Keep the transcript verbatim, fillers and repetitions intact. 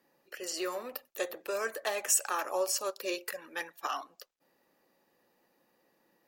It is presumed that bird eggs are also taken when found.